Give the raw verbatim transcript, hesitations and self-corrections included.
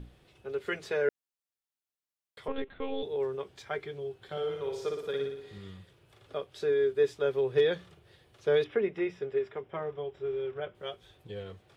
and the front area conical or an octagonal cone or something mm. up to this level here. So it's pretty decent. It's comparable to the Rep Rap. Yeah.